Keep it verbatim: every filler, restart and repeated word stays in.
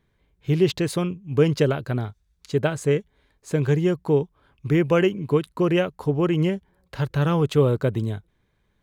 Hill station ᱵᱟᱹᱧ ᱪᱟᱞᱟᱜ ᱠᱟᱱᱟ ᱪᱮᱫᱟᱜ ᱥᱮ ᱥᱟᱸᱜᱷᱟᱨᱤᱭᱟᱹ ᱠᱚ ᱵᱮᱼᱵᱟᱹᱲᱤᱡ ᱜᱚᱡ ᱠᱚ ᱨᱮᱭᱟᱜ ᱠᱷᱚᱵᱚᱨ ᱤᱧᱮ ᱛᱷᱟᱨᱛᱷᱟᱨᱟᱣ ᱦᱚᱪᱚ ᱟᱠᱟᱫᱤᱧᱟᱹ ᱾